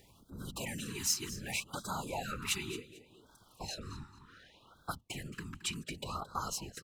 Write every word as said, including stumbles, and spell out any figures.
वितरणीयस्य नष्टतायाः विषये अहम् अत्यन्तं चिन्तितः आसीत्।